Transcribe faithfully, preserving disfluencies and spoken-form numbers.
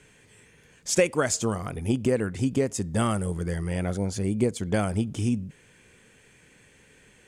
steak restaurant, and he get her, he gets it done over there, man. I was gonna say he gets her done. He he